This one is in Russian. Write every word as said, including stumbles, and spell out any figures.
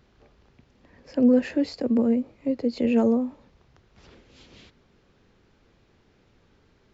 соглашусь с тобой это тяжело